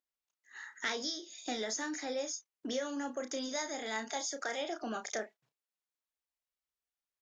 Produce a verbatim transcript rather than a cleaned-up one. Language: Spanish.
Allí, en Los Ángeles, vio una oportunidad de relanzar su carrera como actor.